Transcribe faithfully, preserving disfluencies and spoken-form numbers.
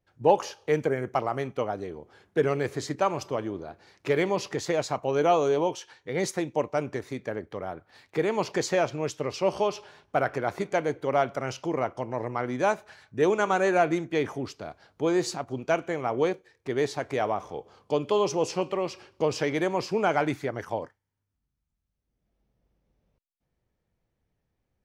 Vox entre en el Parlamento gallego, pero necesitamos tu ayuda. Queremos que seas apoderado de Vox en esta importante cita electoral. Queremos que seas nuestros ojos para que la cita electoral transcurra con normalidad de una manera limpia y justa. Puedes apuntarte en la web que ves aquí abajo. Con todos vosotros conseguiremos una Galicia mejor.